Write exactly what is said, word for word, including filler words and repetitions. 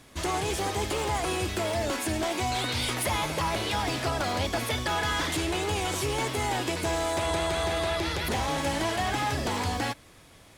一人じゃできない手をつなげ絶対良い頃へとセトラ君に教えてあげた